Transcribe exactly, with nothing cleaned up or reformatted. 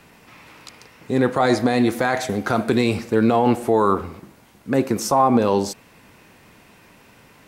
Enterprise Manufacturing Company, they're known for making sawmills.